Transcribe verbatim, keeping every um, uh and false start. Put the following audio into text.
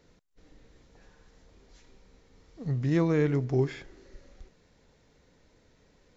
белая любовь